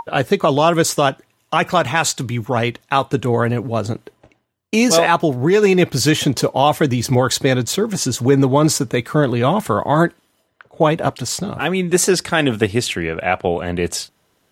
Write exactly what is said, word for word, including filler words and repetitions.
I think a lot of us thought iCloud has to be right out the door, and it wasn't. Is well, Apple really in a position to offer these more expanded services when the ones that they currently offer aren't quite up to snuff? I mean, this is kind of the history of Apple and its